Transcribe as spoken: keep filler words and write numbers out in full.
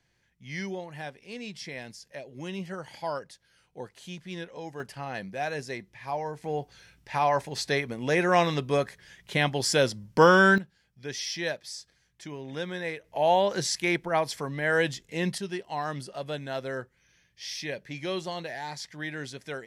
you won't have any chance at winning her heart or keeping it over time. That is a powerful, powerful statement. Later on in the book, Campbell says, burn the ships to eliminate all escape routes for marriage into the arms of another ship. He goes on to ask readers if there are